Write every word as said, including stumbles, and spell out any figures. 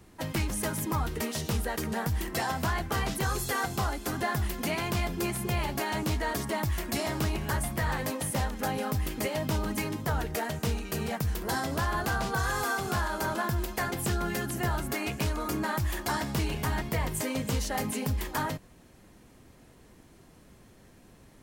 Ты все смотришь из окна. Давай пойдем с тобой туда, где нет ни снега, ни дождя, где мы останемся вдвоем, где будем только ты и я. Ла-ла-ла-ла-ла-ла-ла, танцуют звезды и луна, а ты опять сидишь один.